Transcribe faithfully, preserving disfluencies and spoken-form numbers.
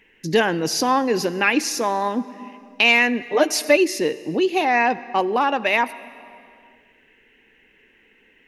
done. The song is a nice song. And let's face it, we have a lot of African